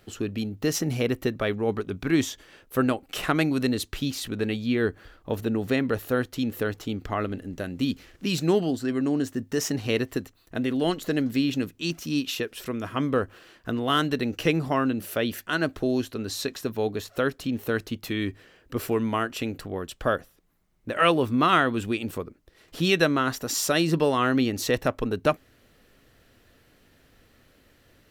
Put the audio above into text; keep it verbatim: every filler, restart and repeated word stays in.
who had been disinherited by Robert the Bruce for not coming within his peace within a year of the November thirteen thirteen Parliament in Dundee. These nobles, they were known as the Disinherited, and they launched an invasion of eighty-eight ships from the Humber and landed in Kinghorn and Fife unopposed on the sixth of August thirteen thirty-two before marching towards Perth. The Earl of Mar was waiting for them. He had amassed a sizable army and set up on the Dup